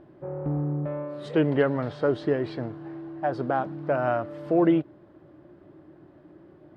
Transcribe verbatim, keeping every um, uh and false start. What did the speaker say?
Student Government Association has about uh, forty